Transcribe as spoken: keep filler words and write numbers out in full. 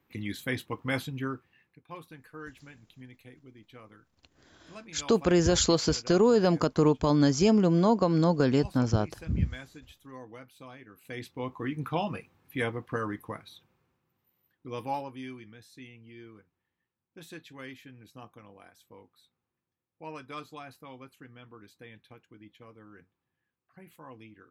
can use Facebook Messenger to post encouragement and communicate with each other. Что произошло с астероидом, который упал на Землю много-много лет назад?